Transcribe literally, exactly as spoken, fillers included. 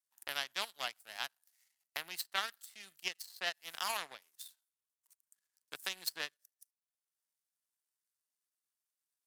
and I don't like that, and we start to get set in our ways. The things that